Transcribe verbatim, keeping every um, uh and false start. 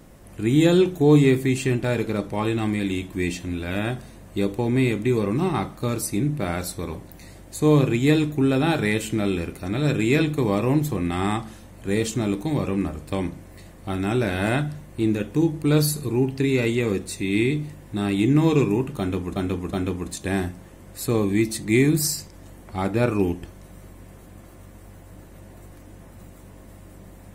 Real கோஎஃபிஷியன்டா இருக்கிற polynomial ஈக்குவேஷன்ல எப்பவுமே எப்படி வரும்னா அக்கர்ஸ் இன் பேர்ஸ் வரும். சோ ரியல்குள்ள தான் ரேஷனல் இருக்கு. அதனால ரியலுக்கு வரும்னு சொன்னா ரேஷனலுக்கும் வரும்னு அர்த்தம். அதனால இந்த டூ பிளஸ் ரூட் த்ரீ ஐய வச்சு நான் இன்னொரு ரூட் கண்டுபிடி கண்டுபிடி கண்டுபிடிச்சிட்டேன். So which gives other root.